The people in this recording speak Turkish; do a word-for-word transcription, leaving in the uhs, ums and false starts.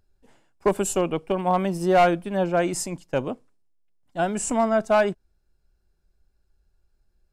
Profesör Doktor Muhammed Ziyaüddin Er-Rais'in kitabı. Yani Müslümanlar tarih